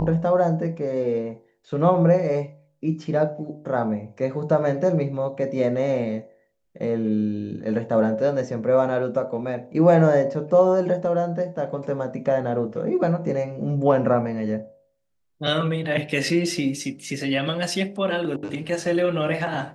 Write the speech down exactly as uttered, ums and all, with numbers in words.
un restaurante que su nombre es Ichiraku Ramen, que es justamente el mismo que tiene el, el restaurante donde siempre va Naruto a comer. Y bueno, de hecho todo el restaurante está con temática de Naruto. Y bueno, tienen un buen ramen allá. Ah, mira, es que sí, sí, sí, si se llaman así es por algo, tienes que hacerle honores a,